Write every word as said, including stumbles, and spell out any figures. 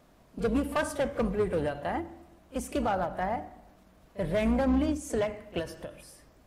जब ये first step complete हो जाता है, इसके बाद आता है रैंडमली सिलेक्ट क्लस्टर्स।